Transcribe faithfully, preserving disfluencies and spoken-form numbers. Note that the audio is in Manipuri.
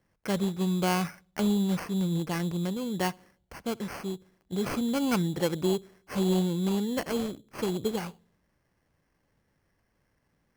ꯀꯔꯤꯒꯨꯝꯕ ꯑꯩ ꯉꯁꯤ ꯅꯨꯃꯤꯗꯥꯡꯒꯤ ꯃꯅꯨꯡꯗ ꯊꯕꯛ ꯑꯁꯤ ꯂꯣꯏꯁꯤꯟꯕ ꯉꯝꯗ꯭ꯔꯕꯗꯤ ꯍꯌꯦꯡ ꯃꯦꯝꯅ ꯑꯩ ꯆꯩꯕ ꯌꯥꯏ꯫